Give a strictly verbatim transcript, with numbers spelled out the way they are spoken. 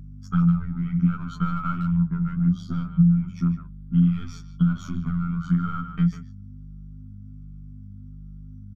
Está muy bien claro, o sea, hay algo que me gusta mucho y es la super velocidad. Es